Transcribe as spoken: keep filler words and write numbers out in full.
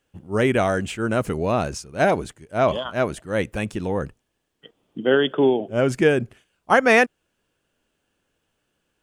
radar, and sure enough, it was. So that was good. Oh, yeah. That was great. Thank you, Lord. Very cool. That was good. All right, man.